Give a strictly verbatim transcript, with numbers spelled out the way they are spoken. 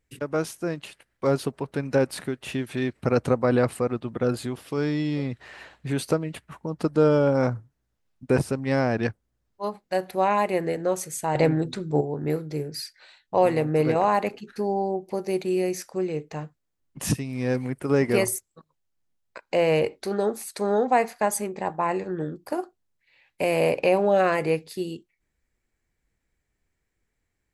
É bastante. Tipo, as oportunidades que eu tive para trabalhar fora do Brasil foi justamente por conta da, dessa minha área. Pô, da tua área, né? Nossa, essa área é Uhum. muito boa, meu Deus. É Olha, muito melhor legal. área que tu poderia escolher, tá? Sim, é muito Porque legal. assim, é, tu não, tu não vai ficar sem trabalho nunca. É, é uma área que